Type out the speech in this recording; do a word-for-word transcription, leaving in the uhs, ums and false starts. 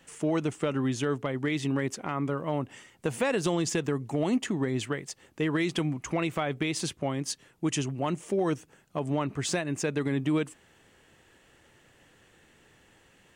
for the Federal Reserve by raising rates on their own. The Fed has only said they're going to raise rates. They raised them twenty-five basis points, which is one-fourth of one percent, and said they're going to do it